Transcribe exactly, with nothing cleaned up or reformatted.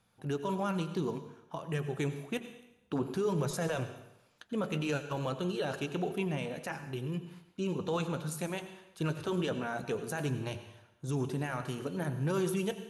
Cái đứa con ngoan lý tưởng họ đều có cái khuyết tổn thương và sai lầm. Nhưng mà cái điều mà tôi nghĩ là cái cái bộ phim này đã chạm đến tim của tôi khi mà tôi xem ấy, chính là cái thông điệp là kiểu gia đình này dù thế nào thì vẫn là nơi duy nhất